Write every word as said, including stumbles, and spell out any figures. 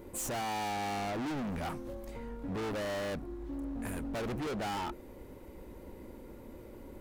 lunga dove eh, Padre Pio dà